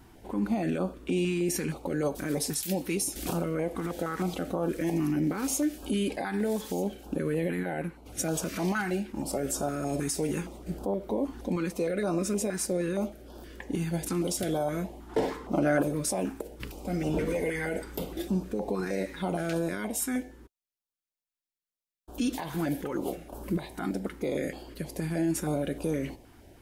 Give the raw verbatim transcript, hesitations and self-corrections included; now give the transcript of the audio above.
Congelo y se los coloco a los smoothies. Ahora voy a colocar nuestra col en un envase y al ojo le voy a agregar salsa tamari o salsa de soya un poco. Como le estoy agregando salsa de soya y es bastante salada, no le agrego sal. También le voy a agregar un poco de jarabe de arce y ajo en polvo, bastante, porque ya ustedes deben saber que